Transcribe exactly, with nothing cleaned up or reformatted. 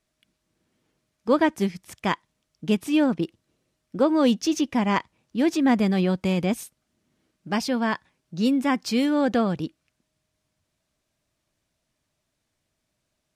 ごがつふつか月曜日、ごごいちじからよじまでの予定です。場所は銀座中央通り。